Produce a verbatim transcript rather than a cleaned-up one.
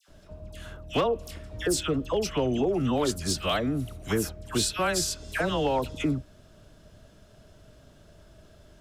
Well, it's an ultra-low noise design with precise analog in